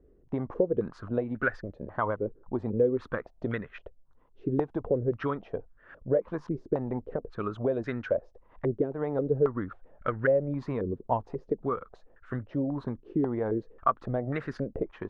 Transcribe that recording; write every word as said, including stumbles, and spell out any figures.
The improvidence of Lady Blessington, however, was in no respect diminished. She lived upon her jointure, recklessly spending capital as well as interest, and gathering under her roof a rare museum of artistic works, from jewels and curios up to magnificent pictures